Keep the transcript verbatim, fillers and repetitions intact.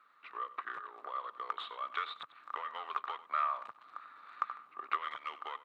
were up here a while ago, so I'm just going over the book now. We're doing a new book